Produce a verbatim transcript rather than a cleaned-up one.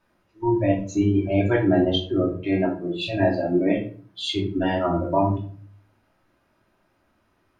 Too bad she haven't managed to obtain a position as a midshipman on the Bounty.